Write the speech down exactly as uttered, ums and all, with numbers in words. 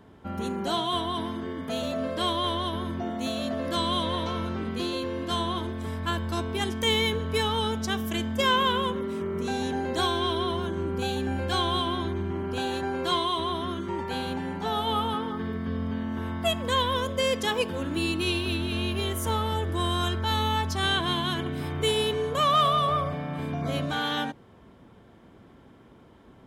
Din don, din don, din don, din don, accoppia al tempio ci affrettiam. Din don, din don, din don, din don, din don, di già i culmini il sol vuol baciar. Din don, le mamme